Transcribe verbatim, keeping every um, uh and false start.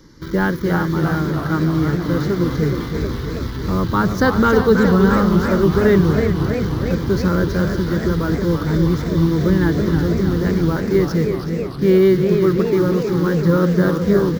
ત્યારથી આ મારા કામની યાત્રા શરૂ થઈ. પાંચ સાત બાળકોથી ભણાવવાનું શરૂ કરેલું. આજ તો સાડા ચારસો જેટલા બાળકો ખાનગી સ્કૂલમાં ભણ્યા છે. પણ સૌથી મજાની વાત એ છે કે ઝૂંપડપટ્ટીવાળો સમાજ જવાબદાર થયો